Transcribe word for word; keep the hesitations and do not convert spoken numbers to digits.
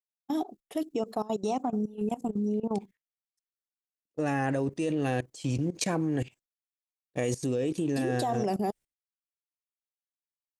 Á, click vô coi giá bao nhiêu, giá bao nhiêu. Là đầu tiên là chín trăm này. Cái dưới thì là chín trăm là hả?